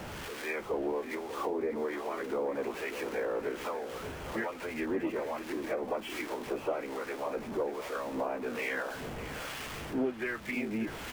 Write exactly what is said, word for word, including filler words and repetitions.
The vehicle will, you'll code in where you want to go and it'll take you there. There's no, one thing you really don't want to do is have a bunch of people deciding where they wanted to go with their own mind in the air. Would there be the